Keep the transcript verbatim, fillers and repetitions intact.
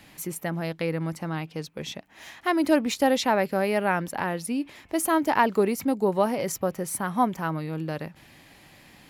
سیستم‌های غیر متمرکز باشه. همینطور بیشتر شبکه‌های رمز ارزی به سمت الگوریتم گواه اثبات سهام تمایل داره.